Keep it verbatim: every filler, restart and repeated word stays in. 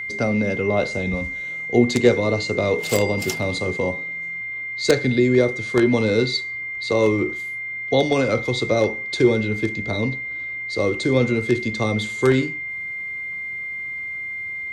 down there, the lights ain't on. Altogether, that's about twelve hundred pounds so far. Secondly, we have the three monitors. So one monitor costs about two hundred and fifty pounds. So two hundred and fifty times three